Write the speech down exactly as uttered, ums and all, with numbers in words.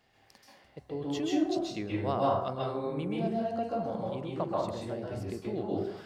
えっと、中央値っていうのは、あの、耳慣れない方もいるかもしれないですけど、